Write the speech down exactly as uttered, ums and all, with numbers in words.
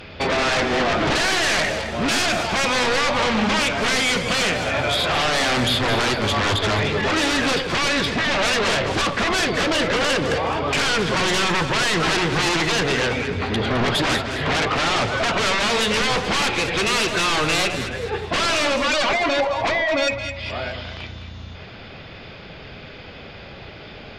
Not for the love of Mike, where you been? Sorry, I'm so late, Mister Roscoe. What do you think this party's for, anyway? Well, come in, come in, come in. Karen's going out of her brain waiting for you to get here. It looks like quite a crowd. We're all in your pocket tonight now, Ned. All right, everybody, hold it, hold it.